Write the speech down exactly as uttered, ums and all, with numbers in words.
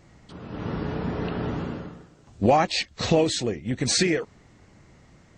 Watch closely. You can see it